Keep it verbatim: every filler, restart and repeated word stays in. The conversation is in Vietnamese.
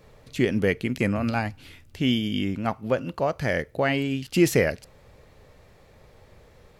chuyện về kiếm tiền online thì Ngọc vẫn có thể quay chia sẻ